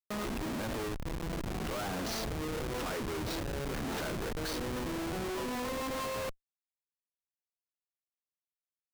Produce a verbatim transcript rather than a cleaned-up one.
metal, glass, fibers, and fabrics.